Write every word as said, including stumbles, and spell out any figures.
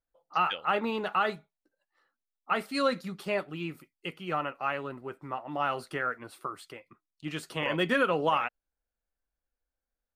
I, I mean, I I feel like you can't leave Icky on an island with Myles Garrett in his first game. You just can't. And they did it a lot.